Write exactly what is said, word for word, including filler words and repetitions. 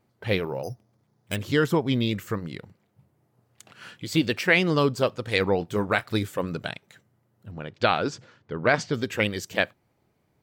payroll, and here's what we need from you. You see, the train loads up the payroll directly from the bank. And when it does, the rest of the train is kept